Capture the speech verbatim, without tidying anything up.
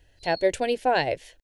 Chapter twenty-five.